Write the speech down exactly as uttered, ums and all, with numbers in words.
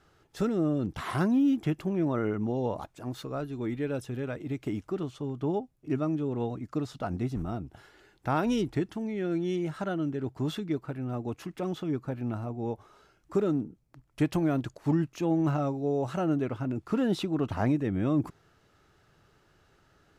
저는 당이 대통령을 뭐 앞장서 가지고 이래라 저래라 이렇게 이끌어서도 일방적으로 이끌어서도 안 되지만 당이 대통령이 하라는 대로 거수기 역할이나 하고 출장소 역할이나 하고 그런 대통령한테 굴종하고 하라는 대로 하는 그런 식으로 당이 되면